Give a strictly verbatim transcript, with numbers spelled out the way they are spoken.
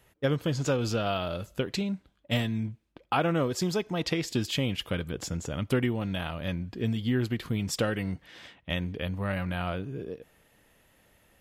Yeah, I've been playing since I was uh, thirteen, and I don't know, it seems like my taste has changed quite a bit since then. I'm thirty-one now, and in the years between starting and, and where I am now,